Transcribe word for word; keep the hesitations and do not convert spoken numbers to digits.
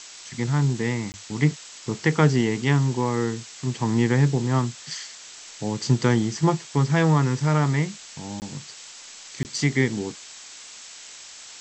주긴 하는데 우리 여태까지 얘기한 걸 좀 정리를 해보면 어, 진짜 이 스마트폰 사용하는 사람의 어, 규칙을 뭐